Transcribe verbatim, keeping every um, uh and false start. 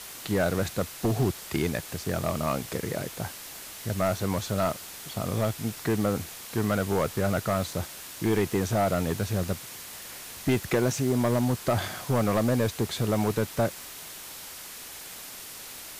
Keskijärvestä puhuttiin, että siellä on ankeriaita. Ja mä semmoisena, sanotaan kymmen, kymmenvuotiaana kanssa yritin saada niitä sieltä pitkällä siimalla, mutta huonolla menestyksellä, mutta että